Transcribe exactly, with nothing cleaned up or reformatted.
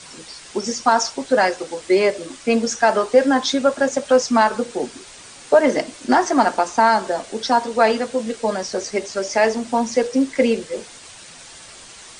Os espaços culturais do governo têm buscado alternativa para se aproximar do público. Por exemplo, na semana passada, o Teatro Guaíra publicou nas suas redes sociais um concerto incrível.